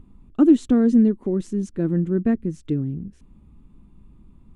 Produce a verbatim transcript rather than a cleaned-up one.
Other stars in their courses governed Rebecca's doings.